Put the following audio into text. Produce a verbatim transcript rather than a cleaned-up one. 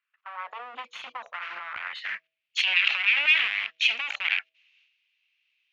اومده میگه چی بخورم ناراحت شدم. چی نخورم نمیدونم چی بخورم.